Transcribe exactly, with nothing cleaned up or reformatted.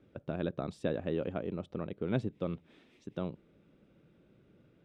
opettaa heille tanssia ja he ei ole ihan innostunut, niin kyllä ne sitten on, sit on